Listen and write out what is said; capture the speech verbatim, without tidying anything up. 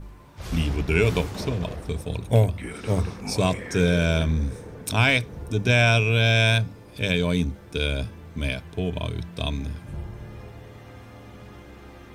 liv och död också för folk. Ja, ja. Så att eh, nej, det där eh, är jag inte med på, va, utan